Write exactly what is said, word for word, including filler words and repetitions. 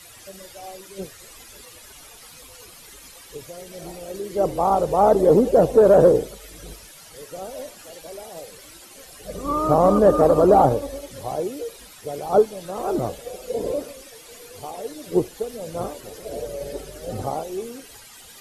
अली का बार बार यही कहते रहे, करबला है, सामने करबला है। भाई जलाल में ना आना, भाई गुस्से में ना, भाई